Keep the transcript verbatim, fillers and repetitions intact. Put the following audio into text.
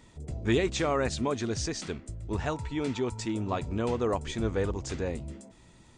The H R S modular system will help you and your team like no other option available today.